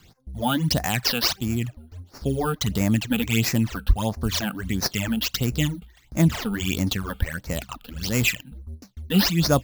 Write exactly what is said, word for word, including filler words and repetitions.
one to access speed, four to damage mitigation for twelve percent reduced damage taken, and three into repair kit optimization. This used up